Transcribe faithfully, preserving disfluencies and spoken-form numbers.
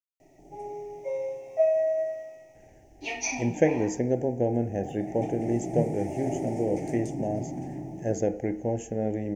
In fact, the Singapore government has reportedly stocked a huge number of face masks as a precautionary